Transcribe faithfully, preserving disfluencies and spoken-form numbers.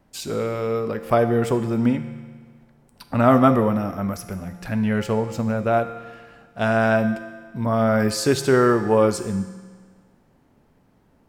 uh, like five years older than me. And I remember when I, I must have been like ten years old or something like that. And my sister was in